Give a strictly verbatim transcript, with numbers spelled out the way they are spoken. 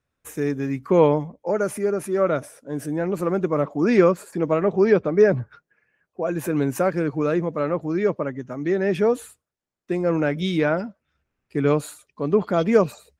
se dedicó horas y horas y horas a enseñar no solamente para judíos, sino para no judíos también. ¿Cuál es el mensaje del judaísmo para no judíos? Para que también ellos tengan una guía que los conduzca a Dios.